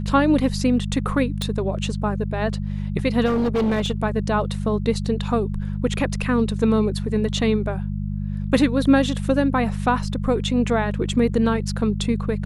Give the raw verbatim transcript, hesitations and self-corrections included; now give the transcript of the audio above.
Time would have seemed to creep to the watchers by the bed, if it had only been measured by the doubtful, distant hope which kept count of the moments within the chamber. But it was measured for them by a fast-approaching dread which made the nights come too quickly.